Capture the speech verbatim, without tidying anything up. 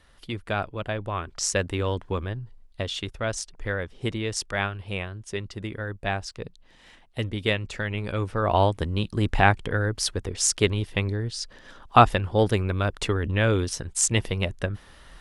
"You've got what I want," said the old woman, as she thrust a pair of hideous brown hands into the herb basket and began turning over all the neatly packed herbs with her skinny fingers, often holding them up to her nose and sniffing at them.